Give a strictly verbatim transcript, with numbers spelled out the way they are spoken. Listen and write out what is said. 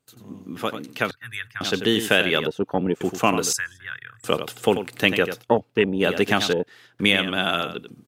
kanske, en del kanske blir färgade, så kommer det fortfarande sälja ju. För att folk tänker att oh, det är mer, det kanske är mer med